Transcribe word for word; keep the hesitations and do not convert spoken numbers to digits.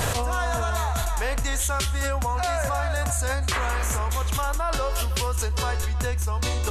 Make disappear, want this violence and crime. So much man I love to fuss and fight, we take some